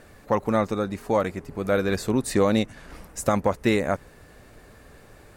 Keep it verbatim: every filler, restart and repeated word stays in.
qualcun altro da di fuori che ti può dare delle soluzioni, sta un po' a te a